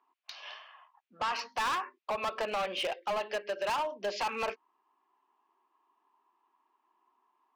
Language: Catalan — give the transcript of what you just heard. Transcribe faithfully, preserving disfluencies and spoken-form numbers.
Va estar com a canonge a la catedral de Sant Martí.